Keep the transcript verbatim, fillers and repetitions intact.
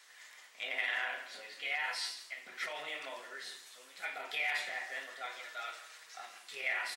And so there's gas and petroleum motors. So when we talk about gas back then, we're talking about um, gas